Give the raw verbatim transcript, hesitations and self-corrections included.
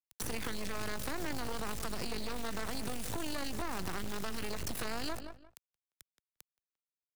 تصريحا لجوهرة أن الوضع القضائي اليوم بعيد كل البعد عن مظاهر الاحتفال.